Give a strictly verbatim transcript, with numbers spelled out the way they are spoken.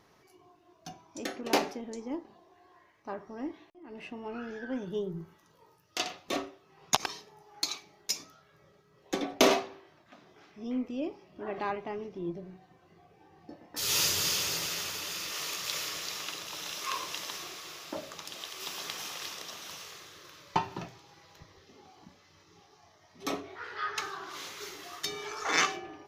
একটু লালচে হয়ে যাক, তারপরে আমি সময় দিয়ে দেবো হিং। হিং দিয়ে এবার ডালটা আমি দিয়ে দেবো।